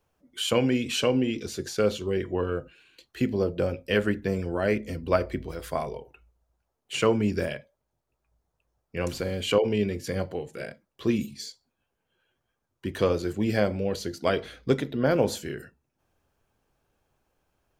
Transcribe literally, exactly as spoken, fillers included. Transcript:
Show me, show me a success rate where people have done everything right and Black people have followed. Show me that. You know what I'm saying? Show me an example of that, please. Because if we have more success, like look at the manosphere.